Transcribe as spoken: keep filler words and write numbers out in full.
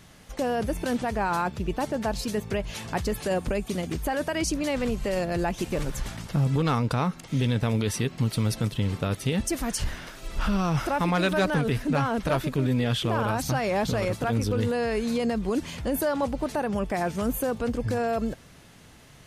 despre întreaga activitate, dar și despre acest proiect inedit. Salutare și bine ai venit la Hit, Ionuț! Bună, Anca! Bine te-am găsit! Mulțumesc pentru invitație! Ce faci? Ah, am alergat invernal. un pic, da, da traficul, traficul din Iași la da, ora asta. Așa e, așa e, traficul e nebun, însă mă bucur tare mult că ai ajuns, pentru că